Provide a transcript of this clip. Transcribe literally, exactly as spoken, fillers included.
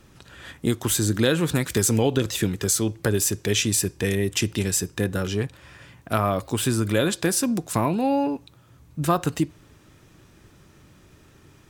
И ако се загледаш в някакви, те са много дърти филми, те са от петдесетте, шейсетте, четиридесетте даже. А, ако се загледаш, те са буквално двата типа.